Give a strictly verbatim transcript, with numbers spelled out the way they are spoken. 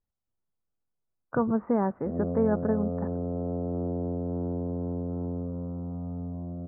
¿Cómo se hace? Eso te iba a preguntar.